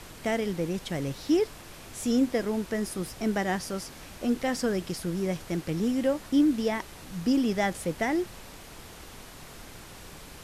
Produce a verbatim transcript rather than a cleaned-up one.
el derecho a elegir si interrumpen sus embarazos en caso de que su vida esté en peligro, inviabilidad fetal